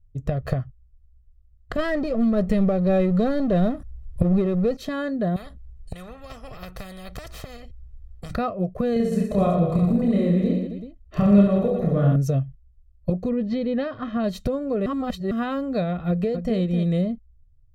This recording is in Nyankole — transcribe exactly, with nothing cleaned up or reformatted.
itaka. Kandi omu matemba ga Uganda obwire bw'ekyanda nibubaho akanya kakye nka okwezi kwa ikumi n'ebiri hamwe n'okwokubanza okurugirira aha kitongole ky'amahanga agetereine